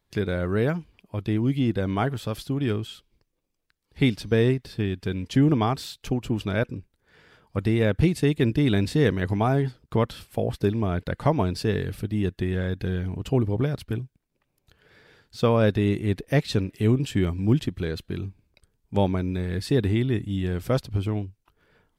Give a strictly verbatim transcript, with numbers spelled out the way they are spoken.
Det er Rare, og det er udgivet af Microsoft Studios. Helt tilbage til den tyvende marts to tusind og atten. Og det er pt. Ikke en del af en serie, men jeg kunne meget godt forestille mig, at der kommer en serie, fordi at det er et øh, utroligt populært spil. Så er det et action-eventyr multiplayer-spil, hvor man øh, ser det hele i øh, første person.